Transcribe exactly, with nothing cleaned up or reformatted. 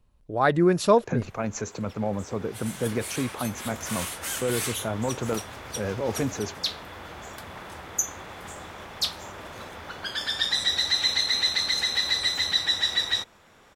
Why do you insult me? Penalty point system at the moment, so that they'll get three points maximum, whereas if there are multiple uh, offences.